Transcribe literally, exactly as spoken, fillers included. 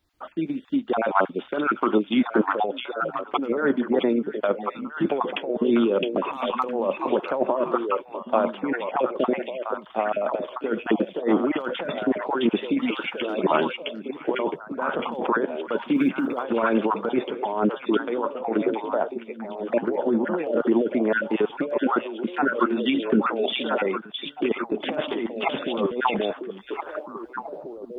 C D C guidelines, the Center for Disease Control. From the very beginning, uh, people have told me, uh, uh, public health office, uh, community health clinics, uh, they're going to say, we are testing according to C D C guidelines. Well, that's appropriate, but C D C guidelines were based upon the availability of tests. And what we really ought to be looking at is what the Center for Disease Control say if the testing, testing available